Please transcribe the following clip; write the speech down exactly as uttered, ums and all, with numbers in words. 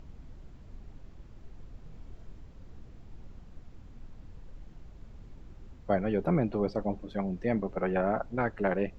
Bueno, yo también tuve esa confusión un tiempo, pero ya la aclaré.